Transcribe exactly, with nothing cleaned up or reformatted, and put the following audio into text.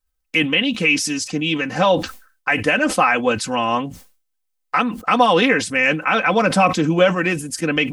in many cases can even help identify what's wrong, I'm I'm all ears, man. I, I want to talk to whoever it is that's going to make